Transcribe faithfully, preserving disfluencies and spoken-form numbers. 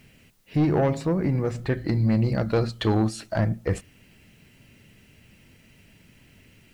He also invested in many other stores and estates.